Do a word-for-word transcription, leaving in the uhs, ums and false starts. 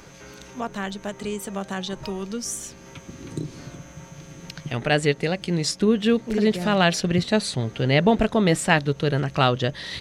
Boa tarde, Patrícia. Boa tarde a todos. É um prazer tê-la aqui no estúdio para a gente falar sobre este assunto, né? É bom, para começar, doutora Ana Cláudia,